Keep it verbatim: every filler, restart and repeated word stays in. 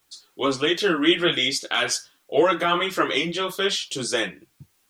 was later re-released as "Origami from Angelfish to Zen".